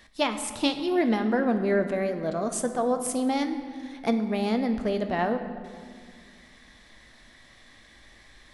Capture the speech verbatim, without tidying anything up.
Yes, can't you remember when we were very little, said the old seaman, and ran and played about?